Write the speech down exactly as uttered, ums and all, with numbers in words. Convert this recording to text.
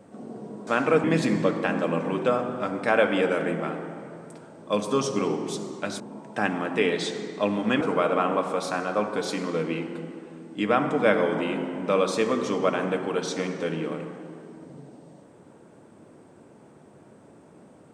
L'avantret més impactant de la ruta encara havia d'arribar. Els dos grups es tanmateix, al moment de trobar davant la façana del Casino de Vic, i van poder gaudir de la seva exuberant decoració interior.